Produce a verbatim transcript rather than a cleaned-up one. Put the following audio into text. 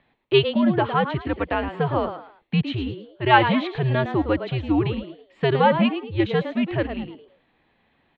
एकूण दहा चित्रपटांसह तिची राजेश खन्ना सोबतची जोडी सर्वाधिक यशस्वी ठरली.